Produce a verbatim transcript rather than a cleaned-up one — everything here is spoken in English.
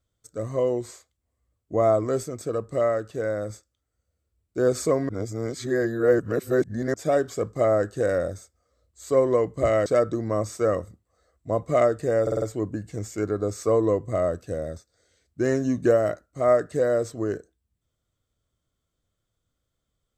the host, while I listen to the podcast, there's so many types of podcasts, solo podcasts I do myself. My podcast would be considered a solo podcast. Then you got podcasts with